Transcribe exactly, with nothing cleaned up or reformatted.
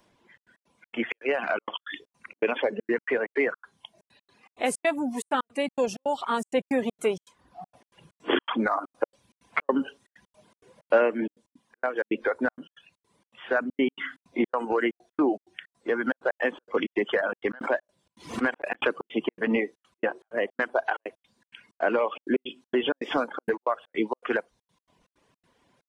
qui fait rien. Alors, maintenant, ça devient pire et pire. Est-ce que vous vous sentez toujours en sécurité? Non. Comme euh, quand j'habite Tottenham, samedi, ils ont volé tout. Il n'y avait même pas un seul policier qui a arrêté, même pas, même pas un seul policier qui est venu, qui a arrêté, même pas arrêté. Alors, les, les gens ils sont en train de voir ça, ils voient que la